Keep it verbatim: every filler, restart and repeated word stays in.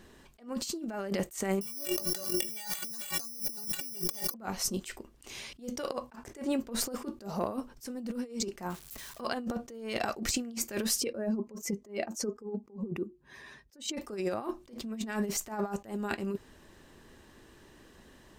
Emoční validace není o tom, že já se na spaměť naučím větu jako básničku. Je to o aktivním poslechu toho, co mi druhý říká. O empatii a upřímné starosti o jeho pocity a celkovou pohodu. Což jako jo, teď možná vyvstává téma emoční.